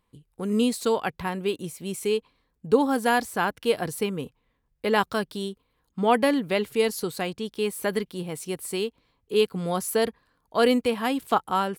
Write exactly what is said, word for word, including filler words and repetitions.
انیس سو اٹھانوے عیسوی سے دو ہزار ساتھ کے عرصے میں علاقہ کی ماڈل ویلفیئر سوسائٹی کے صدر کی حیثیت سے ایک مؤثر اور انتہائی فعال